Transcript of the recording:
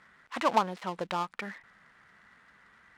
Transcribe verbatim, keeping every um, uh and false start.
I don't want to tell the doctor.